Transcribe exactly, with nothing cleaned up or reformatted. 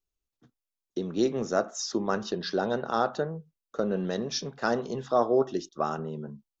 Im Gegensatz zu manchen Schlangenarten können Menschen kein Infrarotlicht wahrnehmen.